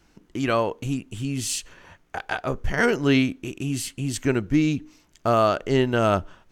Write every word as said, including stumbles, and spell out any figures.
you know, he he's uh, apparently he's he's going to be uh, in uh,